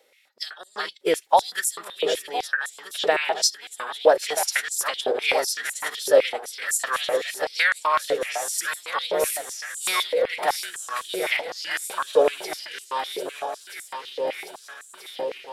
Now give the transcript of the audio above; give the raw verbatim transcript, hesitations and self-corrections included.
Not only is all this information there, that what this time schedule is, and so et cetera. But there are scenarios in the that you are going to